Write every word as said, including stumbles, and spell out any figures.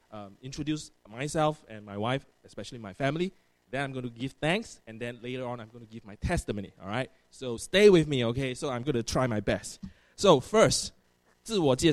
um, introduce myself and my wife, especially my family. Then I'm going to give thanks, and then later on I'm going to give my testimony, all right? So stay with me, okay? So I'm going to try my best. So first, 自我介